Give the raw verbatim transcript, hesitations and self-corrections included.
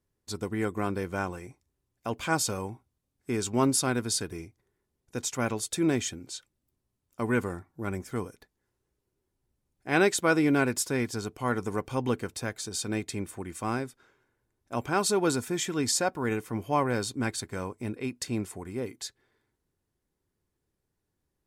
of the Rio Grande Valley, El Paso is one side of a city that straddles two nations, a river running through it. Annexed by the United States as a part of the Republic of Texas in eighteen forty-five, El Paso was officially separated from Juarez, Mexico in eighteen forty-eight.